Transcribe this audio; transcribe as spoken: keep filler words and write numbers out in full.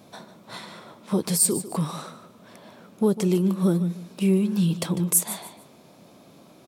我的祖国，我的灵魂与你同在。